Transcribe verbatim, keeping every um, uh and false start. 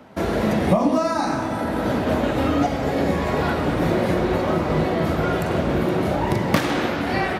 Vamos lá!